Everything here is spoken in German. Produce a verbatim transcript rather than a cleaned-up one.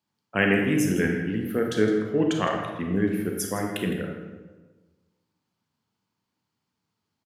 Eine Eselin lieferte pro Tag die Milch für zwei Kinder.